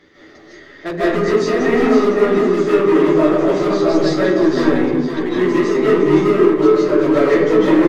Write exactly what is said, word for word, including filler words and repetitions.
At the Centennial of the February, by the Office of the State and City, to investigate legal reports that the Director General